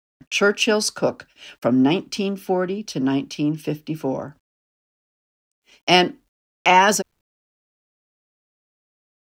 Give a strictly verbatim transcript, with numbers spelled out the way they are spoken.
Churchill's cook from nineteen forty to nineteen fifty-four. And as